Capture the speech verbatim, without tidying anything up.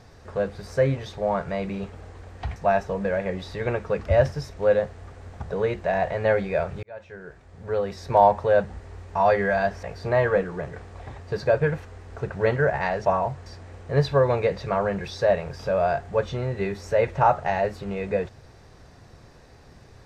clip. So say you just want maybe this last little bit right here. So you're going to click S to split it, delete that, and there you go. You got your really small clip, all your uh, things. So now you're ready to render. So let's go up here to click render as file, and this is where we're going to get to my render settings. So uh, what you need to do, save top as, you need to go to